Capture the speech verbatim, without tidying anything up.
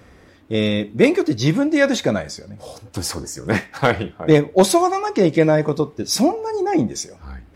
えー、勉強って自分でやるしかないですよね。本当にそうですよね。はい、はい。で、教わらなきゃいけないことってそんなにないんですよ。はい、